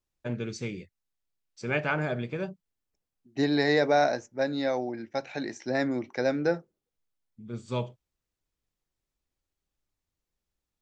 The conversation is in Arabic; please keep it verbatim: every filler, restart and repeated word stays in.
الأندلسية. سمعت عنها قبل كده؟ دي اللي هي بقى اسبانيا والفتح الاسلامي والكلام ده. بالظبط.